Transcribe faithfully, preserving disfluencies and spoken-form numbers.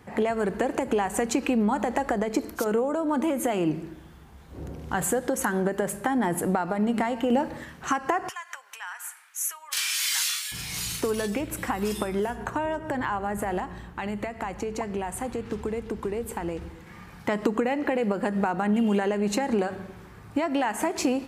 टाकल्यावर तर त्या ग्लासाची किंमत आता कदाचित करोडोमध्ये जाईल असं तो सांगत असतानाच बाबांनी काय केलं, हातातला तो ग्लास सोडून दिला. तो लगेच खाली पडला, खळकन आवाज आला आणि त्या काचेच्या ग्लासाचे तुकडे तुकडे झाले. त्या तुकड्यांकडे बघत बाबांनी मुलाला विचारलं, या ग्लासाची